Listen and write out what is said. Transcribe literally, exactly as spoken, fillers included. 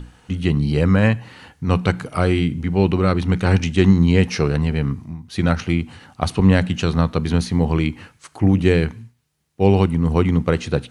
deň jeme, no tak aj by bolo dobré, aby sme každý deň niečo, ja neviem, si našli aspoň nejaký čas na to, aby sme si mohli v kľude pol hodinu, hodinu prečítať